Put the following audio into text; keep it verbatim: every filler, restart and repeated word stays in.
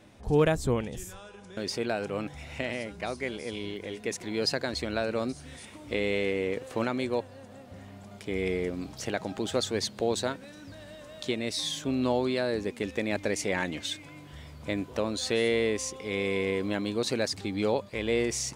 corazones. Ese ladrón, claro que el, el, el que escribió esa canción Ladrón eh, fue un amigo que se la compuso a su esposa, quien es su novia desde que él tenía trece años. Entonces eh, mi amigo se la escribió, él es